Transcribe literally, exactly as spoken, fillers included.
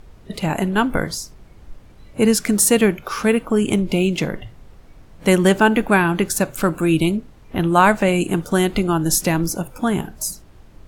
in numbers. It is considered critically endangered. They live underground except for breeding and larvae implanting on the stems of plants.